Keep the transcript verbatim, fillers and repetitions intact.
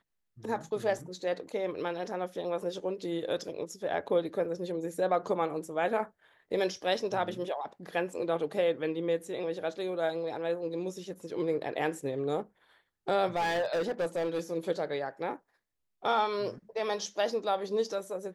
Ich habe früh festgestellt, okay, mit meinen Eltern läuft irgendwas nicht rund, die äh, trinken zu viel Alkohol, die können sich nicht um sich selber kümmern und so weiter. Dementsprechend habe ich mich auch abgegrenzt und gedacht, okay, wenn die mir jetzt hier irgendwelche Ratschläge oder irgendwie Anweisungen geben, muss ich jetzt nicht unbedingt ernst nehmen, ne? Äh, weil äh, ich habe das dann durch so einen Filter gejagt, ne? Ähm, dementsprechend glaube ich nicht, dass das jetzt